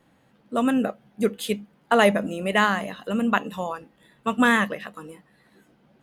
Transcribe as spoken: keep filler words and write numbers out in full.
แล้วมันแบบหยุดคิดอะไรแบบนี้ไม่ได้อะค่ะ แล้วมันบั่นทอนมาก ๆ เลยค่ะตอนเนี้ย